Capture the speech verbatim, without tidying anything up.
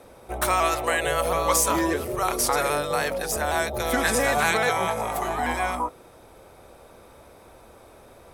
Cars bring them hoes. What's up? Yeah. Rockstar life, that's how I go. That's how I go. For real.